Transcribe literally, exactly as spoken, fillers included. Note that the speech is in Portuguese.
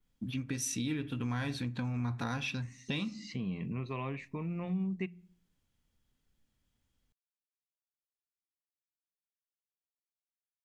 de empecilho e tudo mais, ou então uma taxa? Tem? Sim, no zoológico não tem.